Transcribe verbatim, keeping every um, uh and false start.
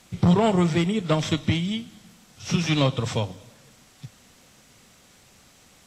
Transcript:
Ils pourront revenir dans ce pays sous une autre forme.